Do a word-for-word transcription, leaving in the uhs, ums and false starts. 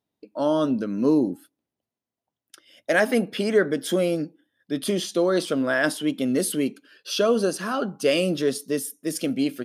on the move. And I think Peter, between the two stories from last week and this week, shows us how dangerous this, this can be for